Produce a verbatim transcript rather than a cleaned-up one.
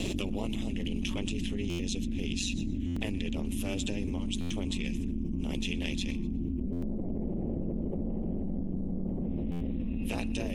The one hundred twenty-three Years of Peace ended on Thursday, March the twentieth, nineteen eighty. That day,